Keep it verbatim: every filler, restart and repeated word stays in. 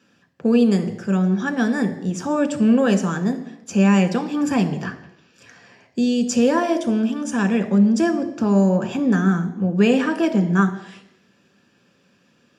보이는 그런 화면은 이 서울 종로에서 하는 제야의 종 행사입니다. 이 제야의 종 행사를 언제부터 했나, 뭐 왜 하게 됐나,